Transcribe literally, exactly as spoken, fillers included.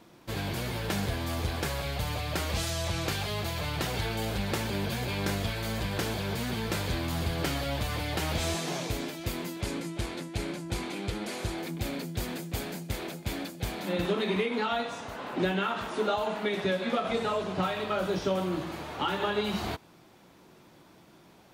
So eine Gelegenheit, in der Nacht zu laufen mit über viertausend Teilnehmern, das ist schon einmalig.